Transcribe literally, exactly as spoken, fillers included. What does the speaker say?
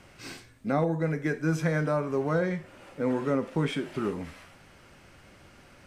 Now we're going to get this hand out of the way and we're going to push it through.